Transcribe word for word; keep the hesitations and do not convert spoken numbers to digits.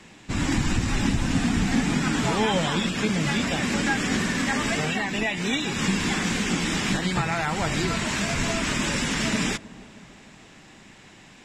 Oh, ahí qué maldita. Mira, mira allí. Qué animalada de agua, tío.